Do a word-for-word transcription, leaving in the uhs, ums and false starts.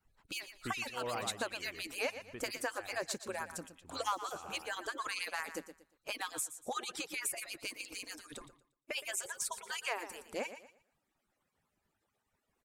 Bir hayır haberi çıkabilir mi diye T R T Haber açık bıraktım. Kulağımı bir yandan oraya verdim. En az on iki kez evet denildiğini duydum. Ve yazının sonuna geldiğinde